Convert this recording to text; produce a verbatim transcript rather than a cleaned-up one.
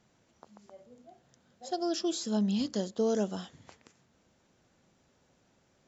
соглашусь с вами это здорово